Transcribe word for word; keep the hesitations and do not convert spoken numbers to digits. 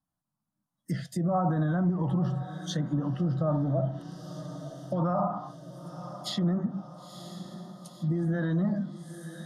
İhtiba denilen bir oturuş şekli, oturuş tarzı var. O da kişinin dizlerini